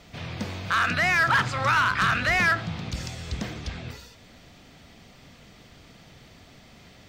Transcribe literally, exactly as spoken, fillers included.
I'm there. Let's rock. I'm there.